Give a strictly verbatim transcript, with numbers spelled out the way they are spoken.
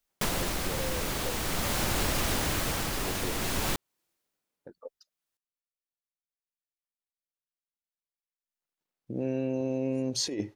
Esatto. Mhmm, sì.